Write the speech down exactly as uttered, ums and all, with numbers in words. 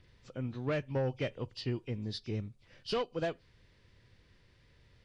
and Redmore get up to in this game. So, without